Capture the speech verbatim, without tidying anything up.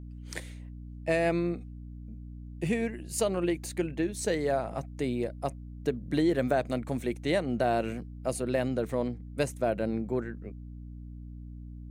Um, hur sannolikt skulle du säga att det, att det blir en väpnad konflikt igen där alltså länder från västvärlden går